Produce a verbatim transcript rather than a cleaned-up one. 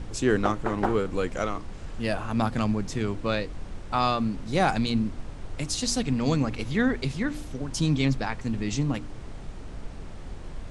So you're knocking on wood. Like, I don't... Yeah, I'm knocking on wood too. But, um, yeah, I mean, it's just, like, annoying. Like, if you're if you're fourteen games back in the division, like,